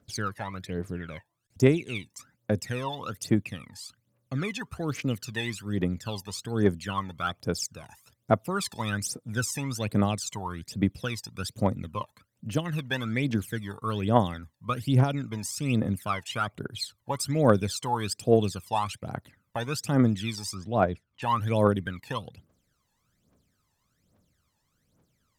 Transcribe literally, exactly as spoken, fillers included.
Zero commentary for today. Day eight, A Tale of Two Kings. A major portion of today's reading tells the story of John the Baptist's death. At first glance, this seems like an odd story to be placed at this point in the book. John had been a major figure early on, but he hadn't been seen in five chapters. What's more, this story is told as a flashback. By this time in Jesus' life, John had already been killed.